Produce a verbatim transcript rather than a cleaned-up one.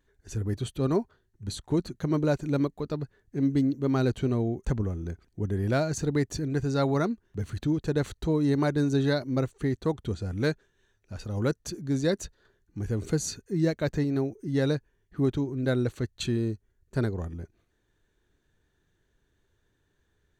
እስር ቤት ውስጥ ሆኖ ብስኩት ከመብላት ለመቆጠብ እምቢኝ በማለቱ ነው ተብሏል። ወደ ሌላ እስር ቤት እንደተዛወረም በፊቱ ተደፍቶ የማደንዘዣ መርፌ ተወግቶ ሳለ ለአስራ ሁለት ጊዜያት መተንፈስ እያቃተኝ ነው እያለ ሕይወቱ እንዳለፈች ተነግሯል።